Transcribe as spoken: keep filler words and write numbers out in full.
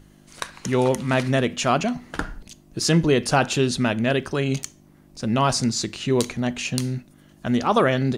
your magnetic charger. It simply attaches magnetically. It's a nice and secure connection. And the other end